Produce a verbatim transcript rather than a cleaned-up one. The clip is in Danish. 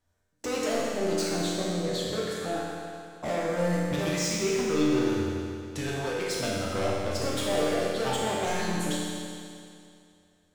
Det der kunne transformeres væk fra, og... Øh, Men vil det sige, det ikke har noget med det, der nu er eksmanden at gøre? Altså, det tror jeg. Jeg tror bare, han forstår.